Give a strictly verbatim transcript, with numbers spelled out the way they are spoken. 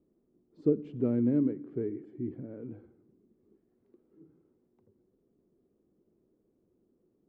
Such dynamic faith he had.